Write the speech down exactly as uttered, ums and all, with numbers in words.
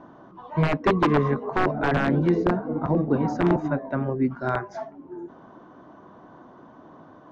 Ntiyategereje ko arangiza ahubwo yahise amufata mubiganza